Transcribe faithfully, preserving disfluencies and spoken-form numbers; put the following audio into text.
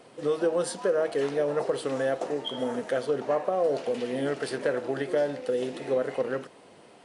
No debemos esperar que venga una personalidad como en el caso del Papa o cuando viene el presidente de la República, el trayecto que va a recorrer.